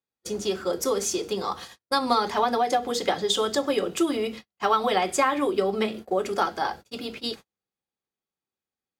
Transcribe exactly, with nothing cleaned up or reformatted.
经济合作协定哦。那么台湾的外交部是表示说，这会有助于台湾未来加入由美国主导的 T P P。